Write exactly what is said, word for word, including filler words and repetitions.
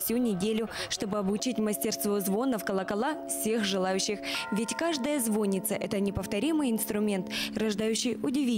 всю неделю, чтобы обучить мастерству звона в колокола всех желающих. Ведь каждая звонница – это неповторимый инструмент, рождающий удивительные